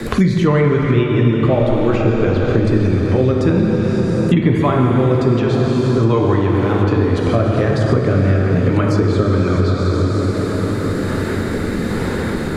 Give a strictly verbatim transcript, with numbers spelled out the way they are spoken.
Please join with me in the call to worship as printed in the bulletin. You can find the bulletin just below where you found today's podcast. Click on that. It might say sermon notes.